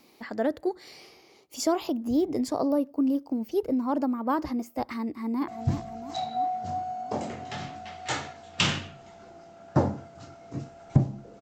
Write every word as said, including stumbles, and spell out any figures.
حضراتكم في شرح جديد ان شاء الله يكون ليكم مفيد. النهارده مع بعض هنست هن... هن... هن...